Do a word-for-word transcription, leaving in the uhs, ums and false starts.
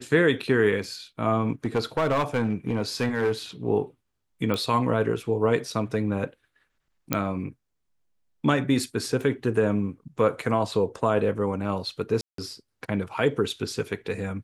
very curious um, because quite often, you know, singers will, you know, songwriters will write something that um, might be specific to them, but can also apply to everyone else. But this is kind of hyper specific to him.